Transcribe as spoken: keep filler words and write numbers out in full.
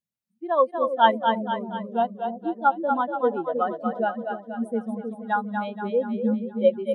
Bir Ağustos tarihinde oynanacak ilk hafta maçlarıyla başlayacak bu sezonki planlı M B A Ligi